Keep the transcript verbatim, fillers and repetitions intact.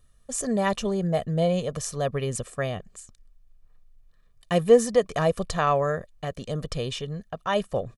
Wilson naturally met many of the celebrities of France. I visited the Eiffel Tower at the invitation of Eiffel.